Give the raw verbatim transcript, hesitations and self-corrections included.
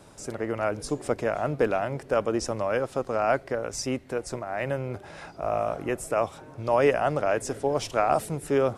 was den regionalen Zugverkehr anbelangt. Aber dieser neue Vertrag äh, sieht äh, zum einen äh, jetzt auch neue Anreize vor, Strafen für